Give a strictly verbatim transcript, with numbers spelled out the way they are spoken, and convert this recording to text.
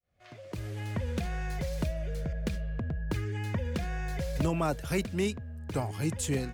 Nomade rythmique, ton rituel